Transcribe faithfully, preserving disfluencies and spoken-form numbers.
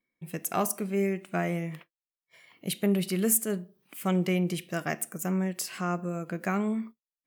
Ich habe jetzt ausgewählt, weil ich bin durch die Liste von denen, die ich bereits gesammelt habe, gegangen